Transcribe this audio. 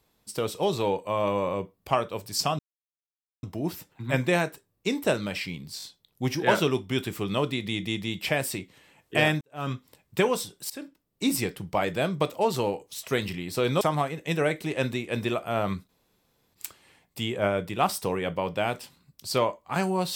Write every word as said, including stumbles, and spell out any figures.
there's also a part of the Sun booth, mm-hmm. and they had Intel machines, which yeah. also look beautiful, no? The the the, the chassis. Yeah. And um, there was sim- easier to buy them, but also strangely. So not somehow in- indirectly, and the and the um the uh, the last story about that. So I was